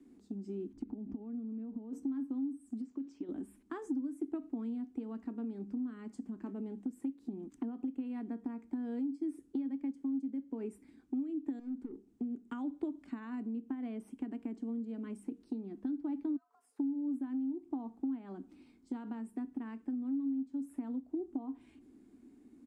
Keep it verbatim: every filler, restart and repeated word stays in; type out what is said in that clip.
de, de contorno no meu rosto, mas vamos discuti-las. As duas se propõem a ter o acabamento mate, ter um acabamento sequinho. Eu apliquei a da Tracta antes e a da Kat Von D depois. No entanto, ao tocar, me parece que a da Kat Von D é mais sequinha. Tanto é que eu não costumo usar nenhum pó com ela. Já a base da Tracta, normalmente eu selo com pó.